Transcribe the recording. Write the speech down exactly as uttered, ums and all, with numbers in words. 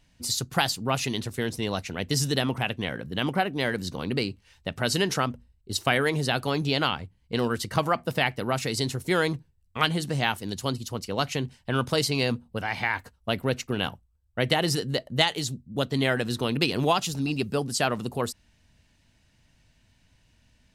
to suppress Russian interference in the election, right? This is the Democratic narrative. The Democratic narrative is going to be that President Trump is firing his outgoing D N I in order to cover up the fact that Russia is interfering on his behalf in the twenty twenty election and replacing him with a hack like Rich Grenell, right? That is that is what the narrative is going to be. And watch as the media build this out over the course